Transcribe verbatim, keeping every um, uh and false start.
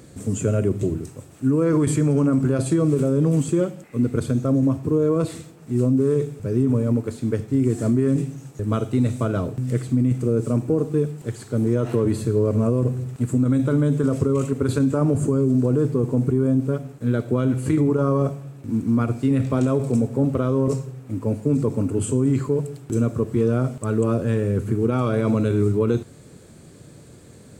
funcionario público. Luego hicimos una ampliación de la denuncia, donde presentamos más pruebas y donde pedimos, digamos, que se investigue también Martínez Palau, ex ministro de Transporte, ex candidato a vicegobernador. Y fundamentalmente la prueba que presentamos fue un boleto de compra y venta en la cual figuraba Martínez Palau como comprador en conjunto con Rousseau hijo de una propiedad valuada, eh, figuraba, digamos, en el boleto